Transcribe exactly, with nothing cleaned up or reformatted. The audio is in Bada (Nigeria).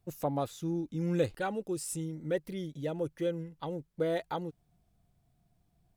ufama su iwun lɛ. Ke amu ko si mɛtiri iya mo cuɛ nu, amu kpɛ amu